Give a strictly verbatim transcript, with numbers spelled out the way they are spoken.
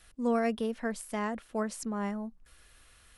Laura gave her sad, forced smile.